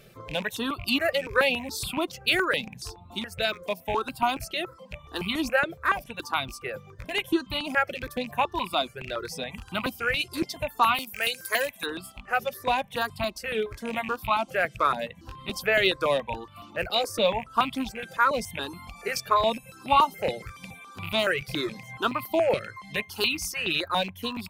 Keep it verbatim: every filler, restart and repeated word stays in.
Number two, Ida and Rain switch earrings. Here's them before the time skip, and here's them after the time skip. Pretty cute thing happening between couples I've been noticing. Number three, each of the five main characters have a Flapjack tattoo to remember Flapjack by. It's very adorable. And also, Hunter's new talisman is called Waffle. Very cute. Number four, the K C on King's